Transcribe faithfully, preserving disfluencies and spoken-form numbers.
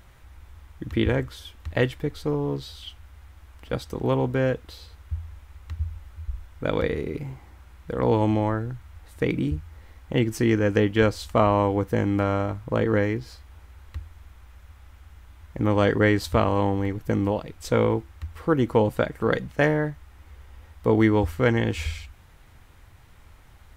Repeat edge, edge pixels just a little bit. That way they're a little more fadey. And you can see that they just fall within the light rays. And the light rays follow only within the light. So pretty cool effect right there. But we will finish